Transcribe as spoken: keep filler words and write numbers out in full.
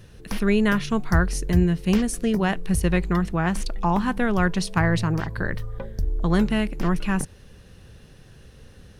Three national parks in the famously wet Pacific Northwest all had their largest fires on record: Olympic, North Cascades,